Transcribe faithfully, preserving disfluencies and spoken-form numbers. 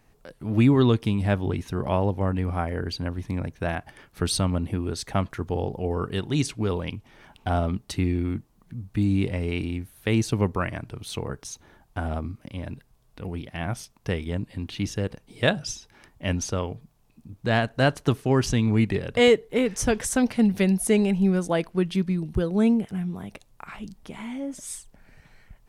we were looking heavily through all of our new hires and everything like that for someone who was comfortable or at least willing um, to be a face of a brand of sorts. Um, and we asked Tegan, and she said yes. And so that that's the forcing we did. It it took some convincing, and he was like, would you be willing? And I'm like, I guess.